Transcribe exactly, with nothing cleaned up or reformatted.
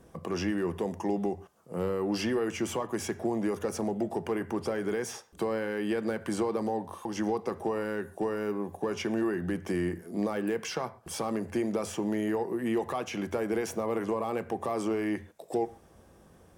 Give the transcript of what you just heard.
proživio u tom klubu, uh, uživajući u svakoj sekundi od kad sam obukao prvi put taj dres. To je jedna epizoda mog života koje, koje, koja će mi uvijek biti najljepša. Samim tim da su mi i okačili taj dres na vrh dvorane pokazuje i kol,